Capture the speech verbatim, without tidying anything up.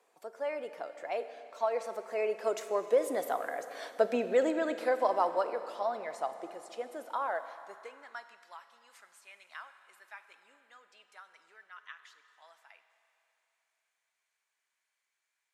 A clarity coach, right? Call yourself a clarity coach for business owners, but be really, really careful about what you're calling yourself, because chances are the thing that might be blocking you from standing out is the fact that you know deep down that you're not actually qualified.